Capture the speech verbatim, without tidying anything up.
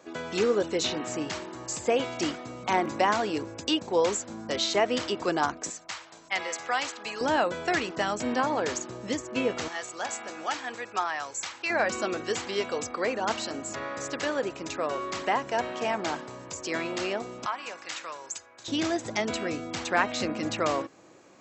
fuel efficiency, safety, and value equals the Chevy Equinox, and is priced below thirty thousand dollars. This vehicle has less than one hundred miles. Here are some of this vehicle's great options: stability control, backup camera, steering wheel audio controls, keyless entry, traction control,